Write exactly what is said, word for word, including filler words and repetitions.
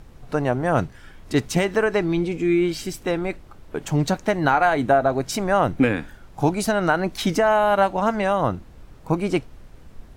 어떠냐면 이제 제대로 된 민주주의 시스템이 정착된 나라이다라고 치면 네. 거기서는 나는 기자라고 하면 거기 이제